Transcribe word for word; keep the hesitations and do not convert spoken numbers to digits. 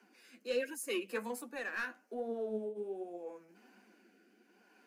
E aí eu já sei que eu vou superar o...